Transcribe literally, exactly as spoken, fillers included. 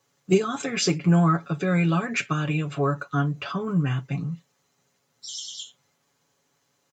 The authors ignore a very large body of work on tone mapping.